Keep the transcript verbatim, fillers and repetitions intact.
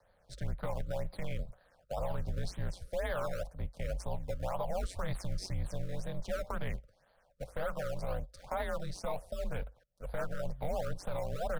due to COVID nineteen. Not only did this year's fair have to be canceled, but now the horse racing season is in jeopardy. The fairgrounds are entirely self-funded. The fairgrounds board sent a letter